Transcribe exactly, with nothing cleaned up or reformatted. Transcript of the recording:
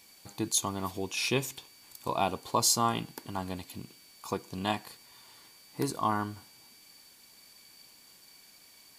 So I'm going to hold shift, he'll add a plus sign, and I'm going to click the neck, his arm,